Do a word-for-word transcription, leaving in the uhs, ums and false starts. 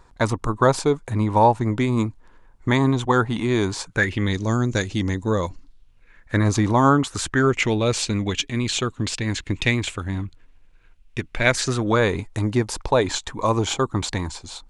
As a progressive and evolving being, man is where he is, that he may learn, that he may grow. And as he learns the spiritual lesson which any circumstance contains for him, it passes away and gives place to other circumstances.